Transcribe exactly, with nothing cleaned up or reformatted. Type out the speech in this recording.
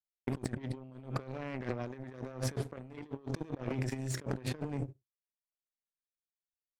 कुछ भी जो मन कर रहे हैं, घर वाले भी ज़्यादा सिर्फ पढ़ने के लिए बोलते थे, बाकी किसी चीज़ का प्रेशर नहीं।